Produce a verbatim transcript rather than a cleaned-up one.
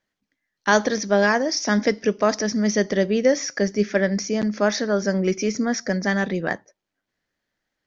Altres vegades s'han fet propostes més atrevides que es diferencien força dels anglicismes que ens han arribat.